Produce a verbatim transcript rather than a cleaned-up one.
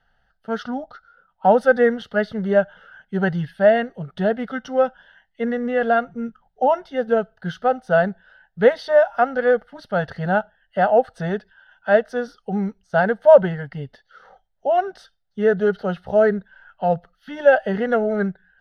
verschlug. Außerdem sprechen wir über die Fan- und Derbykultur in den Niederlanden und ihr dürft gespannt sein, welche andere Fußballtrainer er aufzählt, als es um seine Vorbilder geht. Und ihr dürft euch freuen auf viele Erinnerungen